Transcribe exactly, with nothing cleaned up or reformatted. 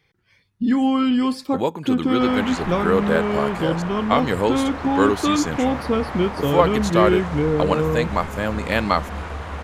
Julius Welcome to the Real Adventures of the Girl Dad podcast. I'm your host, Roberto C. Central. Before I get started, I want to thank my family and my